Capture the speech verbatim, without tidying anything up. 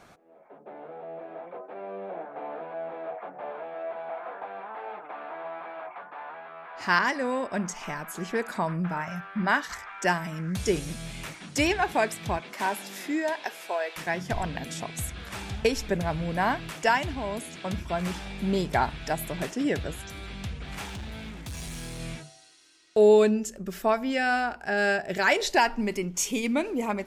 Hallo und herzlich willkommen bei Mach dein Ding, dem Erfolgspodcast für erfolgreiche Online-Shops. Ich bin Ramona, dein Host, und freue mich mega, dass du heute hier bist. Und bevor wir äh, reinstarten mit den Themen, wir haben jetzt